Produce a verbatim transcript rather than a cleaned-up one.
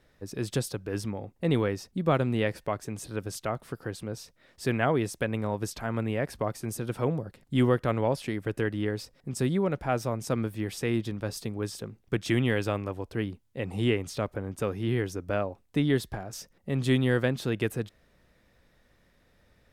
is, is just abysmal. Anyways, you bought him the Xbox instead of a stock for Christmas, so now he is spending all of his time on the Xbox instead of homework. You worked on Wall Street for thirty years, and so you want to pass on some of your sage investing wisdom. But Junior is on level three, and he ain't stopping until he hears the bell. The years pass, and Junior eventually gets a